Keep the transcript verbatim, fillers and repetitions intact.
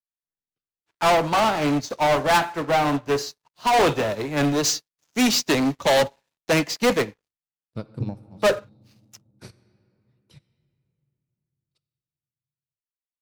our minds are wrapped around this holiday and this feasting called Thanksgiving. But